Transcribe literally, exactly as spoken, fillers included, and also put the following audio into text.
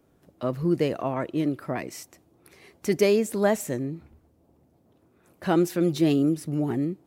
of who they are in Christ. Today's lesson comes from James one,